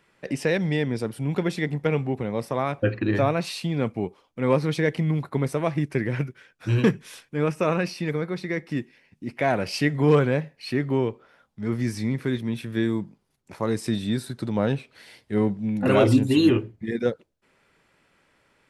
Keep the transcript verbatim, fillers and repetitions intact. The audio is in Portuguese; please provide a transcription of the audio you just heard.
Isso aí é meme, sabe? Isso nunca vai chegar aqui em Pernambuco. O negócio tá lá, Pode tá lá crer. na China, pô. O negócio vai chegar aqui nunca. Começava a rir, tá ligado? Uhum. O negócio tá lá na China. Como é que eu chego aqui? E, cara, chegou, né? Chegou. Meu vizinho, infelizmente, veio falecer disso e tudo mais. Eu, hum, Caramba, graças a Deus, não tive vizinho. perda.